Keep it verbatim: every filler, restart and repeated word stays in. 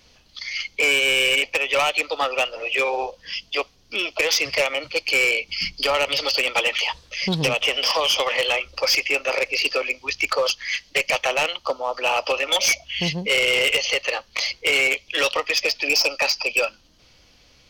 eh, pero llevaba tiempo madurándolo. Yo, yo creo sinceramente que yo ahora mismo estoy en Valencia, uh-huh. debatiendo sobre la imposición de requisitos lingüísticos de catalán, como habla Podemos, uh-huh. eh, etcétera. Eh, lo propio es que estuviese en Castellón.